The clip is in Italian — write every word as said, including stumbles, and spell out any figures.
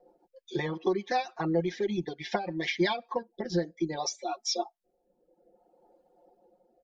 Le autorità hanno riferito di farmaci e alcol presenti nella stanza.